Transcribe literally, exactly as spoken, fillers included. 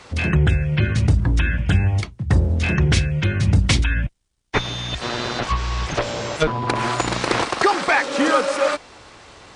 Come back here!